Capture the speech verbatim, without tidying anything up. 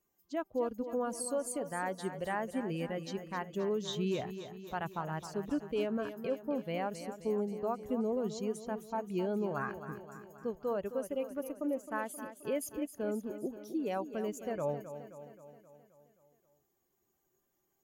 De acordo com a Sociedade Brasileira de Cardiologia. Para falar sobre o tema, eu converso com o endocrinologista Fabiano Laco. Doutor, eu gostaria que você começasse explicando o que é o colesterol.